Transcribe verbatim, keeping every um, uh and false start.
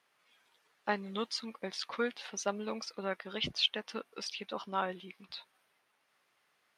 Eine Nutzung als Kult-, Versammlungs- oder Gerichtsstätte ist jedoch naheliegend.